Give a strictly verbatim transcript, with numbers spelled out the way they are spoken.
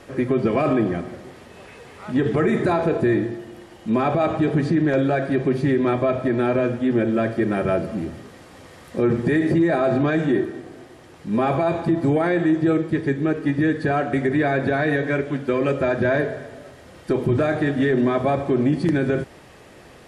को जवाब नहीं आता। ये बड़ी ताकत है। माँ बाप की खुशी में अल्लाह की खुशी, माँ बाप की नाराज़गी में अल्लाह की नाराज़गी। और देखिए, आजमाइए, माँ बाप की दुआएं लीजिए, उनकी खिदमत कीजिए। चार डिग्री आ जाए, अगर कुछ दौलत आ जाए, तो खुदा के लिए माँ बाप को नीची नज़र